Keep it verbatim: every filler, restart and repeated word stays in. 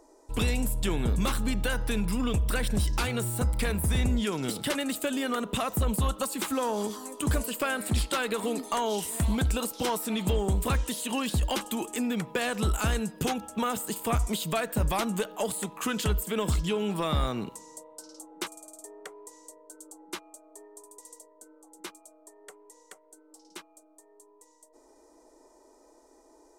bringst, Junge. Mach wie dat den Rule und reich nicht ein, es hat keinen Sinn, Junge. Ich kann dir nicht verlieren, meine Parts haben so etwas wie Flow. Du kannst dich feiern für die Steigerung auf mittleres Bronze-Niveau. Frag dich ruhig, ob du in dem Battle einen Punkt machst. Ich frag mich weiter, waren wir auch so cringe, als wir noch jung waren?